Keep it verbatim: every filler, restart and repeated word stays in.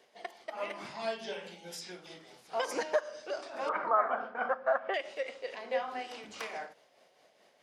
I'm hijacking this to give you a I know, make your chair.